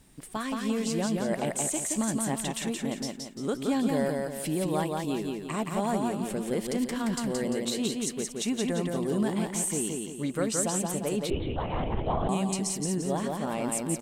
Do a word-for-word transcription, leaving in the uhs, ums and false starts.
Five, Five years, years younger, younger at six, six months, months after, after treatment. treatment. Look, Look younger, feel, feel like, like you. Add volume for lift and contour in the cheeks with Juvederm Voluma X C. Reverse signs of aging by adding volume to smooth laugh lines with